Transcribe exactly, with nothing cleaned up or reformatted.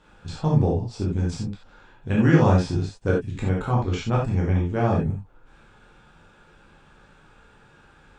is humble, said Vincent, and realizes that it can accomplish nothing of any value.